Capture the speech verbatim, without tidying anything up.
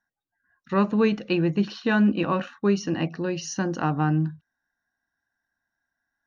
Rhoddwyd ei weddillion i orffwys yn Eglwys Sant Afan.